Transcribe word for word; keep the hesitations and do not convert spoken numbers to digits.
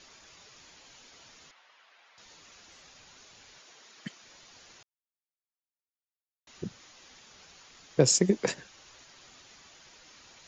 بس كده.